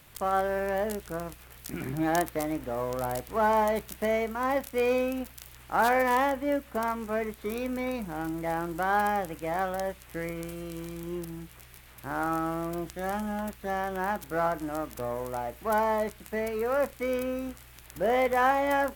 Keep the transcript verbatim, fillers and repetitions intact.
Father of course, let any go likewise to pay my fee. Or have you come for to see me hung down by the gallows tree? Oh, son, son, I brought no gold likewise to pay your fee, but I have